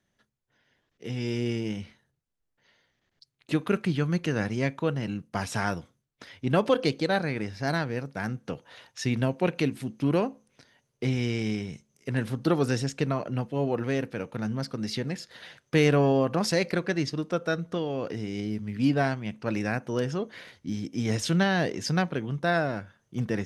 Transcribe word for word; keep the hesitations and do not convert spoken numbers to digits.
Eh, yo creo que yo me quedaría con el pasado. Y no porque quiera regresar a ver tanto, sino porque el futuro, eh, en el futuro pues decías que no, no puedo volver, pero con las mismas condiciones. Pero no sé, creo que disfruto tanto eh, mi vida, mi actualidad, todo eso. Y, y es una, es una pregunta interesante.